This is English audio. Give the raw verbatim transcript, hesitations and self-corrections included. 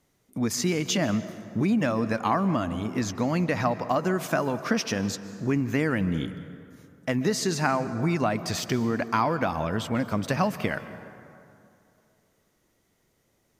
With C H M, we know that our money is going to help other fellow Christians when they're in need. And this is how we like to steward our dollars when it comes to healthcare.